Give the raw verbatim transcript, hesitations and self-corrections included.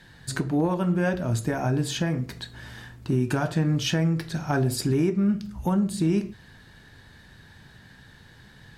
geboren wird, aus der alles schenkt. Die Gattin schenkt alles Leben und sie